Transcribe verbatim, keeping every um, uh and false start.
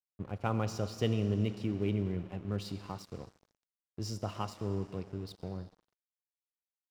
I found myself sitting in the N I C U waiting room at Mercy Hospital. This is the hospital where Blakely was born.